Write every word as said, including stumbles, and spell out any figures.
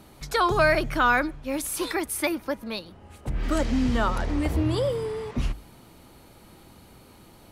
Don't worry, Carm. Your secret's safe with me. But not with me.